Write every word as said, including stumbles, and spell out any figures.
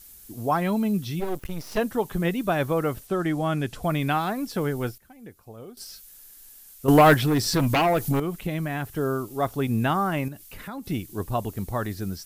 Wyoming G O P Central Committee by a vote of thirty-one to twenty-nine, so it was kind of close. The largely symbolic move came after roughly nine county Republican parties in the